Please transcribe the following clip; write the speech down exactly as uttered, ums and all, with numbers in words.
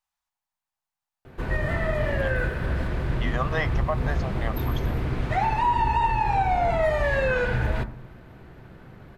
¿Y de dónde, qué parte de Estados Unidos fuiste?